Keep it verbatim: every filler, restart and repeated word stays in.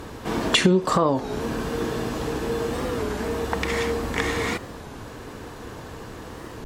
Too cold.